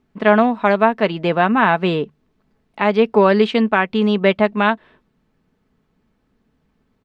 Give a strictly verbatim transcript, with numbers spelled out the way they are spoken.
નિયંત્રણો હળવા કરી દેવામાં આવે. આજે કોએલિશન પાર્ટીની બેઠકમાં